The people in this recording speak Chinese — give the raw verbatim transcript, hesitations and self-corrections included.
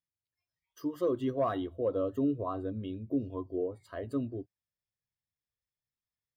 出售计划已获得中华人民共和国财政部